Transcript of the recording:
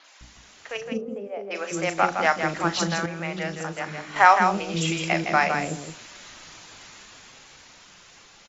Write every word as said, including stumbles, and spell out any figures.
Claim that they will step up their precautionary measures on their health ministry advice.